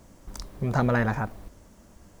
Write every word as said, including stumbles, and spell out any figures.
ผมทำอะไรล่ะครับ